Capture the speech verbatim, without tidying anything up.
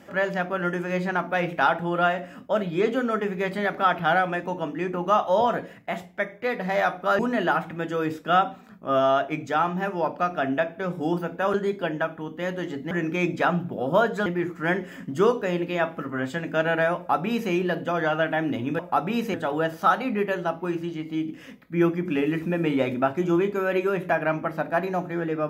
अप्रैल से आपका नोटिफिकेशन आपका स्टार्ट हो रहा है और ये जो नोटिफिकेशन आपका अठारह मई को कंप्लीट होगा और एक्सपेक्टेड है आपका जून लास्ट में जो इसका एग्जाम है वो आपका कंडक्ट हो सकता है। जल्दी कंडक्ट होते हैं तो जितने इनके एग्जाम बहुत जल्दी स्टूडेंट जो कहीं ना कहीं आप प्रिपरेशन कर रहे हो अभी से ही लग जाओ, ज्यादा टाइम नहीं, अभी से चाहिए। सारी डिटेल्स आपको इसी चीज पीओ की प्लेलिस्ट में मिल जाएगी। बाकी जो भी क्वेरी हो इंस्टाग्राम पर सरकारी नौकरी वाले